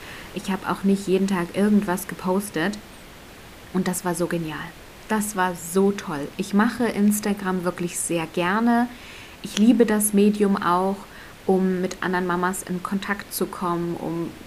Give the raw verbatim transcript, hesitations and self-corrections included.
Ich habe auch nicht jeden Tag irgendwas gepostet und das war so genial. Das war so toll. Ich mache Instagram wirklich sehr gerne. Ich liebe das Medium auch, um mit anderen Mamas in Kontakt zu kommen, um